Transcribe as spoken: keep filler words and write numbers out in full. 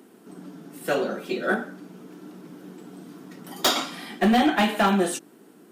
filler here. And then I found this